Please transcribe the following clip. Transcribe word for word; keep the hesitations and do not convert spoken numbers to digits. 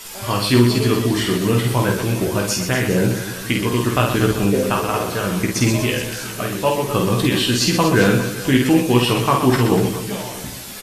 好，《西游记》这个故事，无论是放在中国和几代人，可以说都是伴随着童年长大的这样一个经典啊，也包括可能这也是西方人对中国神话故事文化